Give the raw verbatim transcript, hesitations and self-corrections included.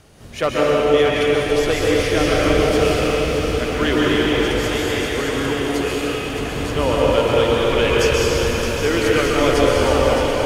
Shadow of the actual to say the shadow water. And really was to see it through water. It's no other than the place. There is no right or wrong.